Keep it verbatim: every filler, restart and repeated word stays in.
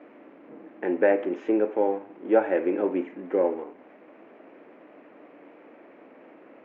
and back in Singapore, you're having a withdrawal.